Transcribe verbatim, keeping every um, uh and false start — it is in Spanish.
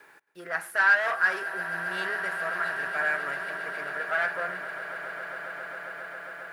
Y el asado, hay un mil de formas de prepararlo. Hay gente que lo prepara con